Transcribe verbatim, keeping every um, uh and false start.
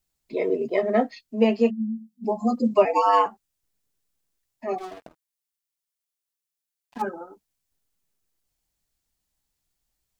क्या मिल गया मतलब मैं क्या बहुत बड़ा। हाँ हाँ